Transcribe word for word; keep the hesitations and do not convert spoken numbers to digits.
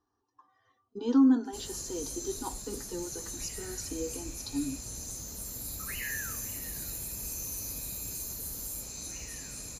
Needleman later said he did not think there was a conspiracy against him.